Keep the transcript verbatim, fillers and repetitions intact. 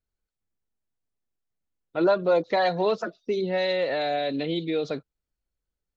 मतलब क्या हो सकती है, अ, नहीं भी हो सकती।